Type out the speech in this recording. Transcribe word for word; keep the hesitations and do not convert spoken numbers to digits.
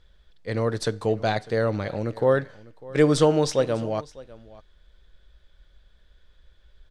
in order to go back there on my own accord. But it was almost like I'm walking.